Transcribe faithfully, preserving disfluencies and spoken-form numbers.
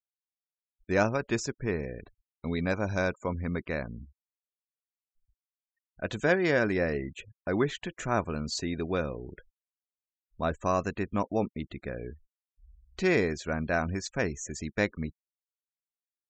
The other disappeared, and we never heard from him again. At a very early age, I wished to travel and see the world. My father did not want me to go. Tears ran down his face as he begged me.